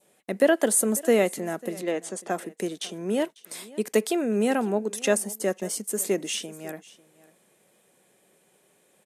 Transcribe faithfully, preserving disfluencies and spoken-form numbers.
Оператор самостоятельно определяет состав и перечень мер, и к таким мерам могут в частности относиться следующие меры.